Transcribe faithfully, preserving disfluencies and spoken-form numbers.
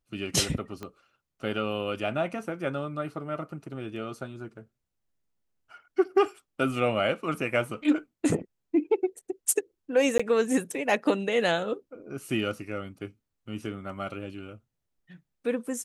Fui yo el que le propuso. Pero ya nada que hacer, ya no, no hay forma de arrepentirme, ya llevo dos años acá. Es broma, ¿eh? Por si acaso. Lo hice como si estuviera condenado. Sí, básicamente. Me hicieron una amarre de ayuda. Pero pues